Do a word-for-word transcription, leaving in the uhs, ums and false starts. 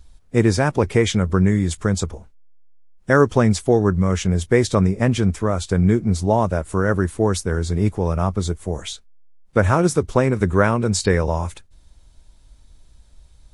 It is application of Bernoulli's principle. Aeroplane's forward motion is based on the engine thrust and Newton's law that for every force there is an equal and opposite force. But how does the plane of the ground and stay aloft?